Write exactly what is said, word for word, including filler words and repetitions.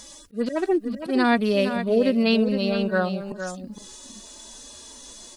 The Republican R D A voted naming the young girl.